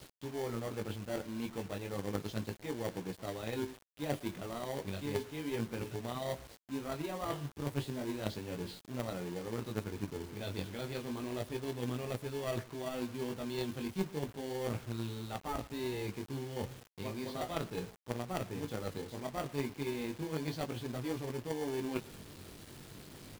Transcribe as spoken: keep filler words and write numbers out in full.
tuvo el honor de presentar mi compañero Roberto Sánchez. Qué guapo que estaba él, qué acicalado, qué, qué bien perfumado, irradiaba profesionalidad, señores. Una maravilla. Roberto, te felicito. Gracias, gracias, don Manuel Acedo, don Manuel Acedo, al cual yo también felicito por la parte que tuvo en por, esa por la parte, por la parte, muchas gracias, por la parte que tuvo en esa presentación, sobre todo de nuestro